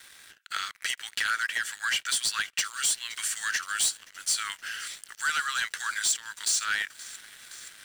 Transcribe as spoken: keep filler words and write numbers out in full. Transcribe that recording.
uh, people gathered here for worship. This was like Jerusalem before Jerusalem. And so a really, really important historical site.